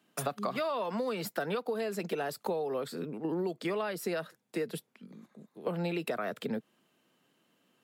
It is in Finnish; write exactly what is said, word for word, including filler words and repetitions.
Muistatko? Joo, muistan. Joku helsinkiläiskoulu, lukiolaisia tietysti, on niin ikärajatkin nyt.